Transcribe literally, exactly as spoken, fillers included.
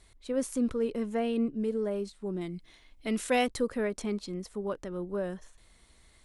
She was simply a vain, middle-aged woman, and Frere took her attentions for what they were worth.